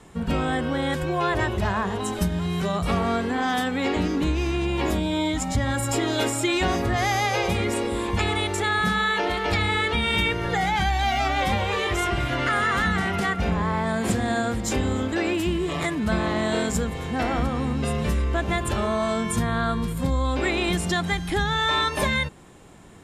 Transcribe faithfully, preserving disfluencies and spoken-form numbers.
Good with what I've got, for all I really need is just to see your face, anytime and any place. I've got piles of jewelry and miles of clothes, but that's all tomfoolery, stuff that comes